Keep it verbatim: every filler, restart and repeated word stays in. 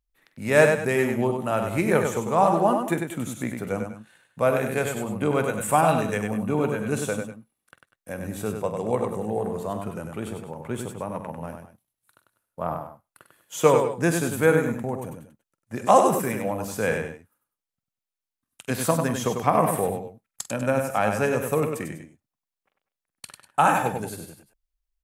yet they would not hear. So God wanted to speak to them, but they just wouldn't do it. And finally, they wouldn't do it and listen. And he says, but the word of the Lord was unto them, precept upon precept, line upon line. Wow. So this is very important. The other thing I want to say is something so powerful, and that's Isaiah thirty. I hope this is